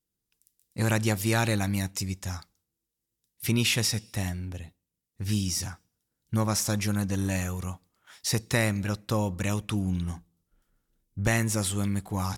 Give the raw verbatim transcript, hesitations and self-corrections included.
È ora di avviare la mia attività. Finisce settembre, Visa, nuova stagione dell'euro, settembre, ottobre, autunno. Benza su emme quattro.